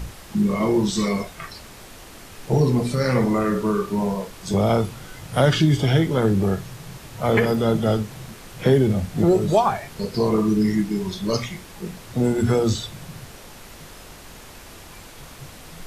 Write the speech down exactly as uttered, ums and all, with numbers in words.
You know, I was uh, I wasn't a fan of Larry Bird growing up. So I, I actually used to hate Larry Bird. I, I, I, I hated him. Well, why? I thought everything he did was lucky. I mean, because